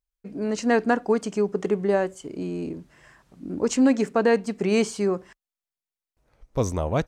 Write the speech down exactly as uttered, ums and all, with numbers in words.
начинают наркотики употреблять, и очень многие впадают в депрессию. Познавать